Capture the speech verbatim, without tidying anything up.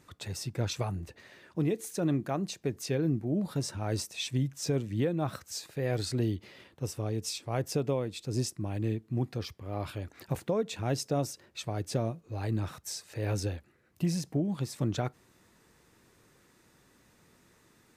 Jessica Schwand. Und jetzt zu einem ganz speziellen Buch. Es heißt Schweizer Weihnachtsversli. Das war jetzt Schweizerdeutsch. Das ist meine Muttersprache. Auf Deutsch heißt das Schweizer Weihnachtsverse. Dieses Buch ist von Jacques